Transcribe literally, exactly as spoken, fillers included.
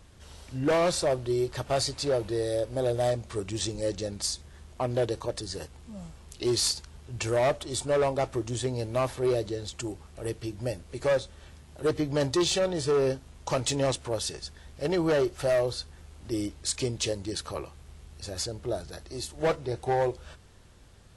loss of the capacity of the melanin producing agents under the cortice mm. is dropped, is no longer producing enough reagents to repigment, because repigmentation is a continuous process. Anywhere it fails, the skin changes color. It's as simple as that. It's what they call